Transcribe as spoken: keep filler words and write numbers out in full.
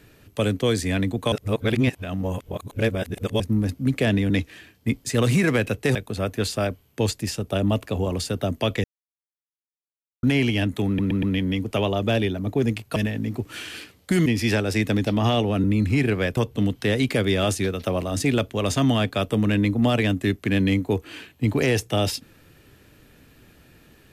paljon toisiaan, niin kuin mikään ei ole, niin, niin siellä on hirveätä tehdä, kun sä oot jossain postissa tai matkahuollossa jotain pakettia. Neljän tunnin niin, niin kuin tavallaan välillä. Mä kuitenkin menen niin kuin kymmin sisällä siitä, mitä mä haluan, niin hirveät tottumuutta ja ikäviä asioita tavallaan sillä puolella. Samaan aikaan tommonen niin kuin Marian tyyppinen niin kuin, niin kuin ees taas